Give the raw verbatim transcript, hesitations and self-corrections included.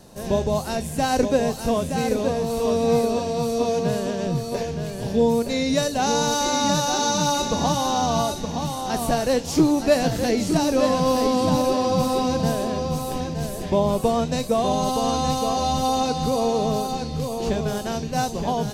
بابا از ضرب تازیانه خونی لبها اثر چوب خیزرانه بابا نگاه کن که منم لبها